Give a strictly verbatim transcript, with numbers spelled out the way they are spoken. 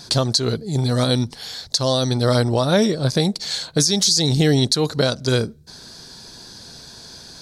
come to it in their own time, in their own way, I think. It's interesting hearing you talk about the